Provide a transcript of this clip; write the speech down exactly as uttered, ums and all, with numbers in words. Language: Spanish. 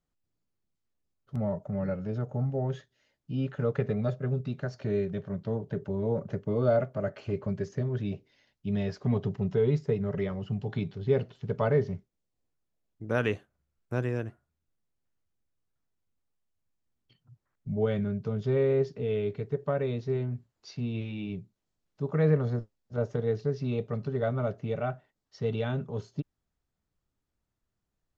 como, como hablar de eso con vos. Y creo que tengo unas preguntitas que de pronto te puedo, te puedo dar para que contestemos y, y me des como tu punto de vista y nos riamos un poquito, ¿cierto? ¿Qué te parece? Dale, dale, dale. Bueno, entonces, eh, ¿qué te parece si tú crees en los extraterrestres y de pronto llegaran a la Tierra, serían hostiles?